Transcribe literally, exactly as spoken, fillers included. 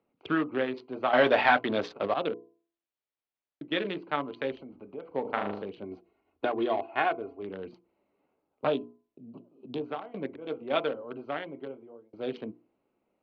through grace, desire the happiness of others. To get in these conversations, the difficult conversations that we all have as leaders, like desiring the good of the other or desiring the good of the organization